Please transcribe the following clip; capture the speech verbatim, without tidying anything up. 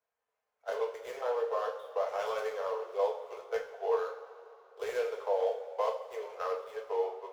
I will begin my remarks by highlighting our results for the second quarter. Later in the call, Bob Kuhn, our C F O, will